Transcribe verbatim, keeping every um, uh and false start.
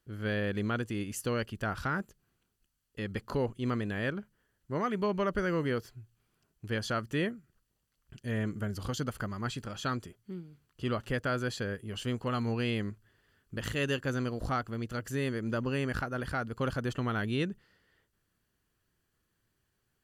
ולימדתי היסטוריה כיתה אחת, בקו עם המנהל, והוא אמר לי, בוא, בוא לפדגוגיות. וישבתי, ואני זוכר שדווקא ממש התרשמתי. Mm. כאילו הקטע הזה שיושבים כל המורים בחדר כזה מרוחק, ומתרכזים, ומדברים אחד על אחד, וכל אחד יש לו מה להגיד.